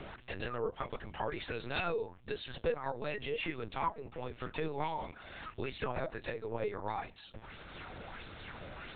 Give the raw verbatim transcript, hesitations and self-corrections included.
And then the Republican Party says, no, this has been our wedge issue and talking point for too long. We still have to take away your rights.